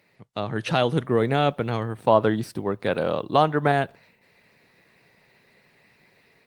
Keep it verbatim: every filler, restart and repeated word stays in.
uh, her childhood growing up and how her father used to work at a laundromat.